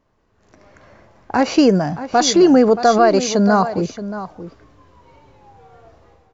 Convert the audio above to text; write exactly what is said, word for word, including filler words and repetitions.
афина пошли моего товарища нахуй